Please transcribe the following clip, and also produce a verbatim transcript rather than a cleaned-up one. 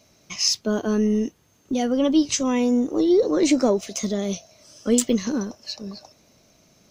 Yes, but um, yeah, we're gonna be trying. What, you, what is your goal for today? Oh, you've been hurt. So.